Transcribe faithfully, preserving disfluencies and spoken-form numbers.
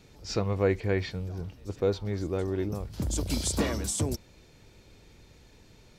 Summer Vacations, and the first music that I really liked. So keep staring soon.